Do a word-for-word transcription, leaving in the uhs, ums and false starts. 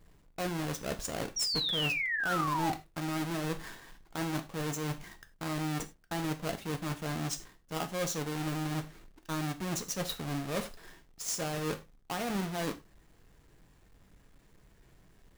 on those websites, because I'm in it and I know I'm not crazy, and I know quite a few of my friends that have also been in them and been successful in love. So I am in hope